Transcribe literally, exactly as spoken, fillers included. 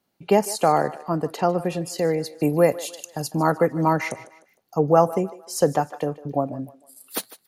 She guest-starred on the television series "Bewitched" as Margaret Marshall, a wealthy, seductive woman.